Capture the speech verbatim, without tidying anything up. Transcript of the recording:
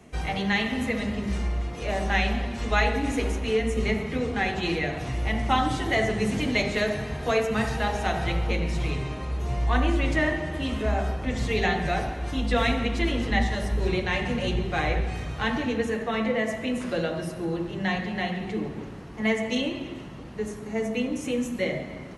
And in nineteen seventy-nine, while his experience, he left to Nigeria and functioned as a visiting lecturer for his much-loved subject, chemistry. On his return he, uh, to Sri Lanka, he joined Victory International School in nineteen eighty-five until he was appointed as principal of the school in nineteen ninety-two, and has been, this has been since then.